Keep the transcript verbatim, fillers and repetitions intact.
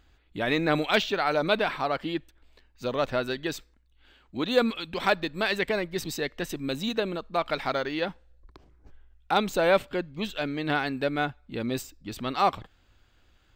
يعني إنها مؤشر على مدى حركية ذرات هذا الجسم، ودي تحدد ما إذا كان الجسم سيكتسب مزيدا من الطاقة الحرارية أم سيفقد جزءا منها عندما يمس جسما آخر.